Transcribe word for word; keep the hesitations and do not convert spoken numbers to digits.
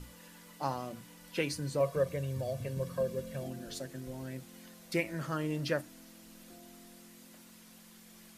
Um, Jason Zucker, Evgeny Malkin, Rickard Rakell in your second line. Danton Heinen, Jeff